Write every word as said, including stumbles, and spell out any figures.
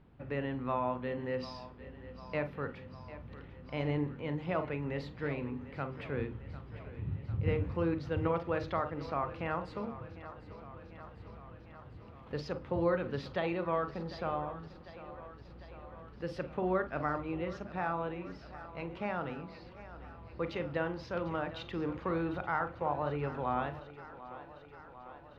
have been involved in this effort and in, in helping this dream come true. It includes the Northwest Arkansas Council, the support of the state of Arkansas, the support of our municipalities and counties, which have done so much to improve our quality of life,